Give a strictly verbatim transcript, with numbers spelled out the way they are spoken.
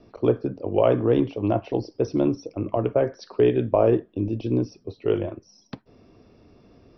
collected a wide range of natural specimens and artifacts created by indigenous Australians.